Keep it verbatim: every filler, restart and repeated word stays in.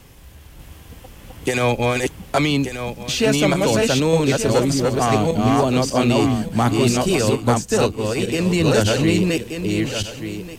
You know, on I mean, you know, she has some much I know that's a very you are not on a macro scale, but still in the industry,